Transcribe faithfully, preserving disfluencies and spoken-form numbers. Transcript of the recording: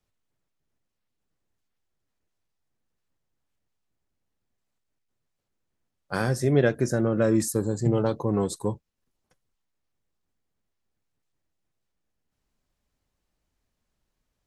Ah, sí, mira que esa no la he visto, esa sí no la conozco.